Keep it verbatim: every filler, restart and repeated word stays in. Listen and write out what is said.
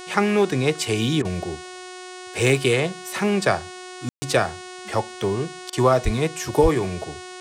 향로 등의 제이 용구, 베개, 상자, 의자, 벽돌, 기와 등의 주거 용구,